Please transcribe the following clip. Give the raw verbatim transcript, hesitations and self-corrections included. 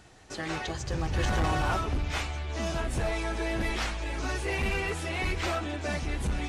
Staring at Justin like he's throwing up.